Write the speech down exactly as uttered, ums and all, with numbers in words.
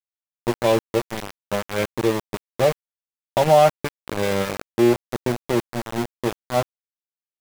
Ama artık e, bu